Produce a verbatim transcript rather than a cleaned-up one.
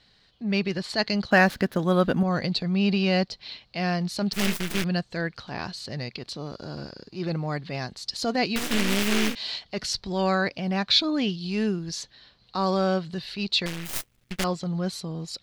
Maybe the second class gets a little bit more intermediate, and sometimes there's even a third class and it gets a, a, even more advanced, so that you can really explore and actually use all of the features, bells and whistles